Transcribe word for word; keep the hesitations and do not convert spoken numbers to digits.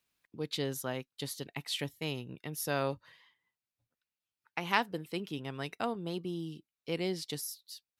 which is like just an extra thing. And so I have been thinking, I'm like, oh, maybe it is just